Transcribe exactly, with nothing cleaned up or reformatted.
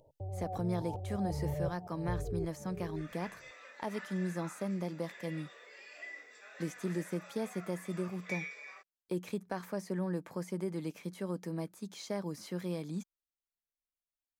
Sa première lecture ne se fera qu'en mars mille neuf cent quarante-quatre, avec une mise en scène d'Albert Camus. Le style de cette pièce est assez déroutant. Écrite parfois selon le procédé de l'écriture automatique cher aux surréalistes,